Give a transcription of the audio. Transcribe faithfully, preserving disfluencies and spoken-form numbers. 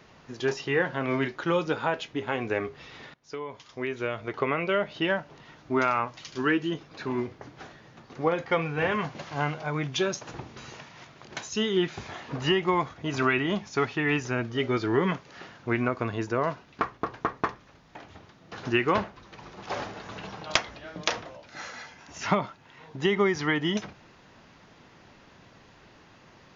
is just here, and we will close the hatch behind them. So with uh, the commander here, we are ready to welcome them, and I will just see if Diego is ready. So here is uh, Diego's room. We'll knock on his door. Diego? So Diego is ready.